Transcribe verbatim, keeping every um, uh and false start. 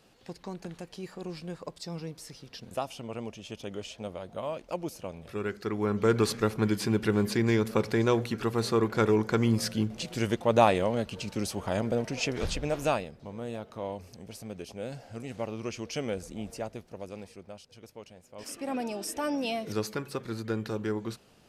pod kątem takich różnych obciążeń psychicznych. Zawsze możemy uczyć się czegoś nowego, obustronnie. Prorektor U M B do spraw medycyny prewencyjnej i otwartej nauki profesor Karol Kamiński. Ci, którzy wykładają, jak i ci, którzy słuchają, będą uczyć się od siebie nawzajem, bo my jako Uniwersytet Medyczny również bardzo dużo się uczymy z inicjatyw prowadzonych wśród naszego społeczeństwa. Wspieramy nieustannie. Zastępca prezydenta Białego